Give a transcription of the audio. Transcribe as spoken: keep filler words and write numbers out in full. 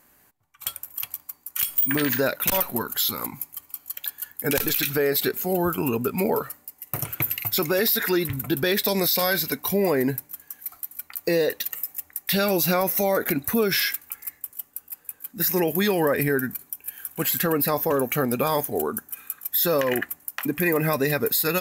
move that clockwork some. And that just advanced it forward a little bit more. So basically, based on the size of the coin, it tells how far it can push this little wheel right here, which determines how far it'll turn the dial forward. So, depending on how they have it set